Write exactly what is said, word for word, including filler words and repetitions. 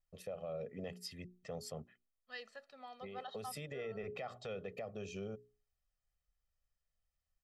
de faire euh, une activité ensemble. Oui, exactement. Donc Et voilà, je pense aussi des, que des cartes, des cartes de jeu.